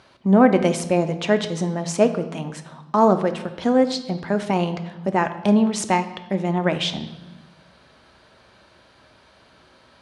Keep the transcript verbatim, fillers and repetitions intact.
Nor did they spare the churches and most sacred things, all of which were pillaged and profaned without any respect or veneration.